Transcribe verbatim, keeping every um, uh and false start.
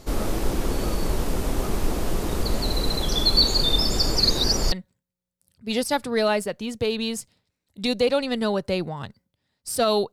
You just have to realize that these babies, dude, they don't even know what they want. So